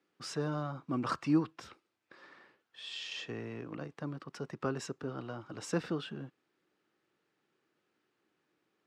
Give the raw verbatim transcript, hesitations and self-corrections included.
נושא הממלכתיות, שאולי תמי את רוצה טיפה לספר על, ה, על הספר ש...